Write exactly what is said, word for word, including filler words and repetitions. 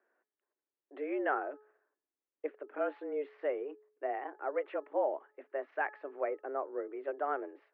Do you know if the person you see there are rich or poor, if their sacks of wheat are not rubies or diamonds?